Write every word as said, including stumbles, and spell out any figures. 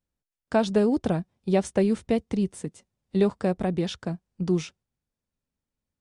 Каждое утро я встаю в пять тридцать, легкая пробежка, душ.